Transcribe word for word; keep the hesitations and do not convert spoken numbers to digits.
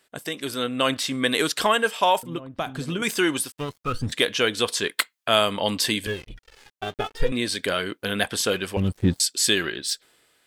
I think it was in a ninety minute. It was kind of half look back because Louis Theroux was the first person to get Joe Exotic um, on T V about ten years ago in an episode of one of his series.